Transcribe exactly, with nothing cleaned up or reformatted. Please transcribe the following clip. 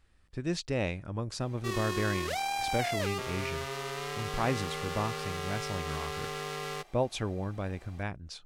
To this day, among some of the barbarians, especially in Asia, when prizes for boxing and wrestling are offered, belts are worn by the combatants.